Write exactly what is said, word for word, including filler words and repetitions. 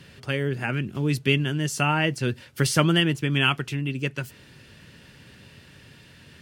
Players haven't always been on this side. So for some of them, it's maybe an opportunity to get the